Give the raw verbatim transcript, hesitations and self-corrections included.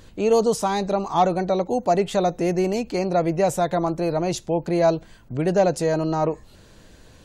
ఈ రోజు సాయంత్రం ఆరు గంటలకు పరీక్షల తేదీని కేంద్ర విద్యాశాఖ మంత్రి రమేష్ పోఖ్రియాల్ విడుదల చేయనున్నారు.